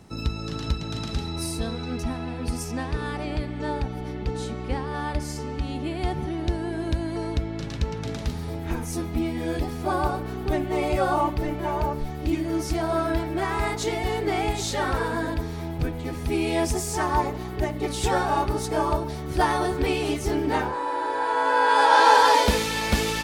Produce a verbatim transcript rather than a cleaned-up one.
Sometimes it's not enough, but you gotta see it through. Hearts are beautiful when they open up. Use your imagination. Put your fears aside, let your troubles go. Fly with me tonight.